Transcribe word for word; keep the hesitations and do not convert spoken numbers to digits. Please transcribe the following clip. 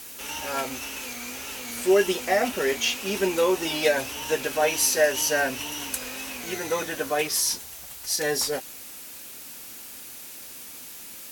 Um, for the amperage, even though the uh, the device says um, even though the device says uh,